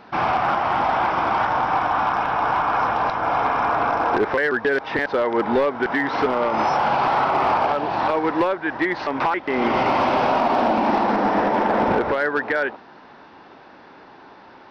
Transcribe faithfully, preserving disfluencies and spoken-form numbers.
If I ever get a chance, I would love to do some, I, I would love to do some hiking. If I ever got a